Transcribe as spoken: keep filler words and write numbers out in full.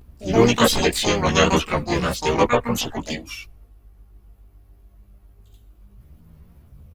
L'única selecció en guanyar dos campionats d'Europa consecutius.